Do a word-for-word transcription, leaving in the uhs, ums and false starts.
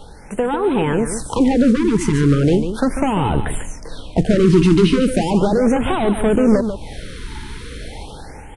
their own hands and held a wedding ceremony for frogs. According to tradition, frog weddings are held for the